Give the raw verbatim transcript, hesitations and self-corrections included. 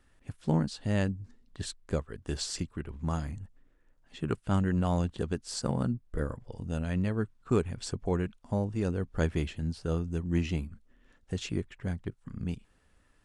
If Florence had discovered this secret of mine, I should have found her knowledge of it so unbearable that I never could have supported all the other privations of the regime that she extracted from me.